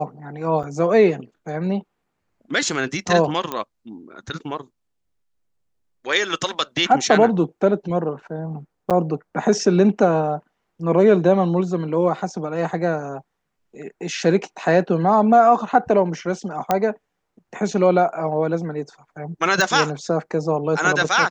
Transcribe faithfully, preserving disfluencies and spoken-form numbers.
اه يعني اه ذوقيا فاهمني. ماشي، ما انا دي تالت اه مره. تالت مره، وهي اللي طالبه الديت مش حتى انا. برضو التالت مرة فاهم، برضو بحس ان انت ان الراجل دايما ملزم اللي هو حاسب على اي حاجة شريكة حياته مع ما اخر، حتى لو مش رسمي او حاجة، تحس اللي هو لا هو لازم يدفع فاهم. ما انا هي دفعت. نفسها في كذا والله انا طلبتها. دفعت